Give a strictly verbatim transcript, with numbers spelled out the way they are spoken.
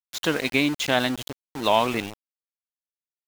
Webster again challenged Laughlin.